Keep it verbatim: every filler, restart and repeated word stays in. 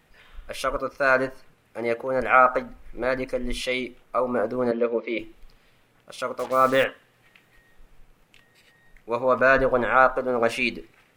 الشرط الثالث أن يكون العاقد مالكا للشيء أو مأذونا له فيه. الشرط الرابع وهو بالغ عاقل رشيد.